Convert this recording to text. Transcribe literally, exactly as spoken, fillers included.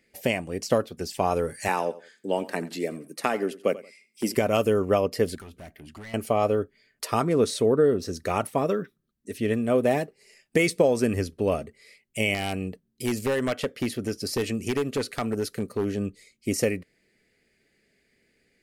family. It starts with his father, Al, longtime G M of the Tigers, but he's got other relatives. It goes back to his grandfather. Tommy Lasorda was his godfather, if you didn't know that. Baseball is in his blood, and he's very much at peace with this decision. He didn't just come to this conclusion. He said he